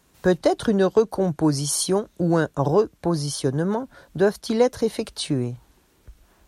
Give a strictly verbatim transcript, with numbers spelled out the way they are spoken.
Peut-être une recomposition ou un repositionnement doivent-ils être effectués.